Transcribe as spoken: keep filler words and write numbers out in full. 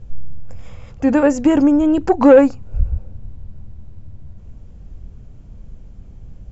ты давай сбер меня не пугай